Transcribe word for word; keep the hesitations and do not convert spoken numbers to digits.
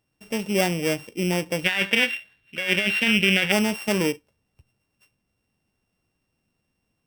Moltes llengües i moltes altres gaudeixen d'una bona salut.